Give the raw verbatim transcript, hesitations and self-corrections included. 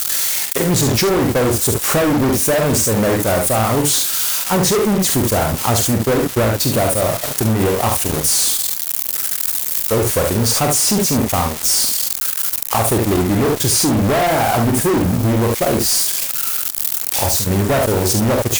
It was a joy both to pray with them as they made their vows and to eat with them as we broke bread together at the meal afterwards. Both weddings had seating plans. Avidly we looked to see where and with whom we were placed. Possibly revels in the opportunity